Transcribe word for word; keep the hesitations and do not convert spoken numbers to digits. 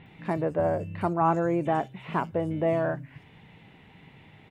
kind of the camaraderie that happened there.